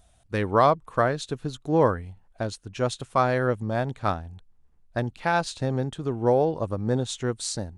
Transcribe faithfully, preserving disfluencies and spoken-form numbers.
They rob Christ of his glory as the justifier of mankind and cast him into the role of a minister of sin.